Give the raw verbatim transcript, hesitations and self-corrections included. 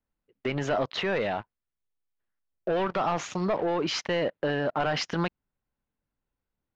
denize atıyor ya. Orada aslında o işte e, araştırma